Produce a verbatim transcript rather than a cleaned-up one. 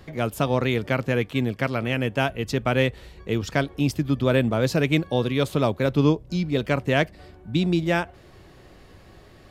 Galtzagorri elkartearekin elkarlanean eta Etxepare Euskal Institutuaren babesarekin Odriozola aukeratu du Ibi elkarteak bi mila